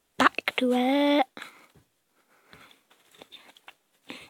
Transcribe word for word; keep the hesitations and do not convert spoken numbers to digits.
back to it.